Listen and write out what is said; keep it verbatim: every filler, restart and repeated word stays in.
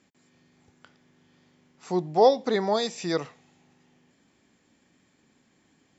футбол прямой эфир